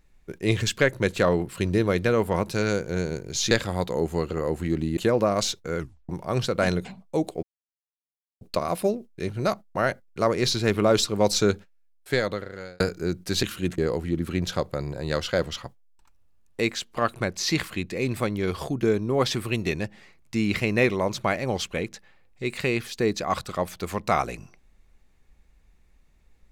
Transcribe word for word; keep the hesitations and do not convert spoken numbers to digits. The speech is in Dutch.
in gesprek met jouw vriendin, waar je het net over had, uh, zeggen had over, uh, over jullie Kjelda's, uh, kwam angst uiteindelijk ook op, op tafel. Ik denk, nou, maar laten we eerst eens even luisteren wat ze verder uh, te Siegfried over jullie vriendschap en, en jouw schrijverschap. Ik sprak met Siegfried, een van je goede Noorse vriendinnen, die geen Nederlands, maar Engels spreekt. Ik geef steeds achteraf de vertaling.